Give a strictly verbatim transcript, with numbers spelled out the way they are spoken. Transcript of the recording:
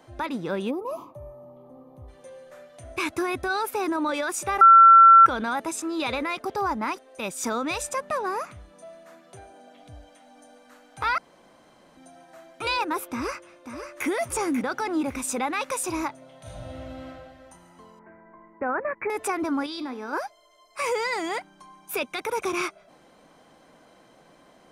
ぱり余裕ね。たとえ当世の催しだろ、この私にやれないことはないって証明しちゃったわ。あ、ねえマスター、クーちゃんどこにいるか知らないかしら。どのクーちゃんでもいいのよ。ううん、せっかくだから